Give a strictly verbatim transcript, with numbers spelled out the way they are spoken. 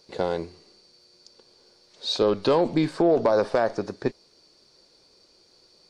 kind. So don't be fooled by the fact that the pitch